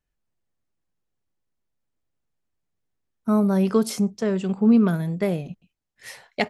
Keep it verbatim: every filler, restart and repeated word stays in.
아, 나 이거 진짜 요즘 고민 많은데,